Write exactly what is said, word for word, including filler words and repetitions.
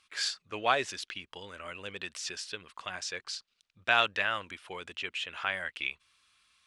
Greeks, the wisest people in our limited system of classics, bowed down before the Egyptian hierarchy.